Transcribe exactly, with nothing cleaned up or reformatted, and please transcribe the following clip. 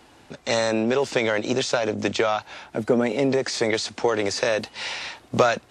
and middle finger on either side of the jaw. I've got my index finger supporting his head, but